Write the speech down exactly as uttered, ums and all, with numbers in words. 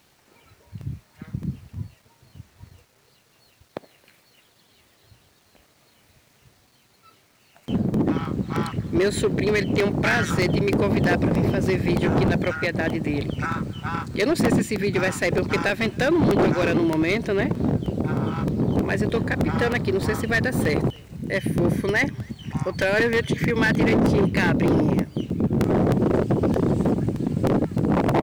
Meu sobrinho, ele tem um prazer de me convidar para vir fazer vídeo aqui na propriedade dele. Eu não sei se esse vídeo vai sair porque tá ventando muito agora no momento, né? Mas eu tô captando aqui, não sei se vai dar certo. É fofo, né? Outra hora eu vou te filmar direitinho, cabrinha.